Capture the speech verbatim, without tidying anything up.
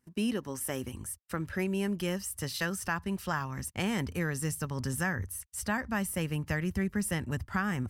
beatable savings, from premium gifts to show-stopping flowers and irresistible desserts. Start by saving thirty-three percent with Prime